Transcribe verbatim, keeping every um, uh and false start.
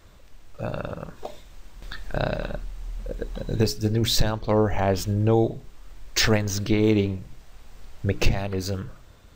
uh, uh, this the new sampler has no transgating mechanism